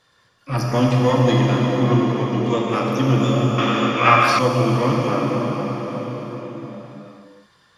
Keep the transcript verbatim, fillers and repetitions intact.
از بانک وام بگیرم حقوق نقدی بده، اقساط رو کار کنم.